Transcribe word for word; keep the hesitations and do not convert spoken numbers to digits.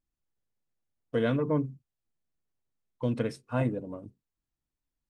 Peleando con, contra Spider-Man.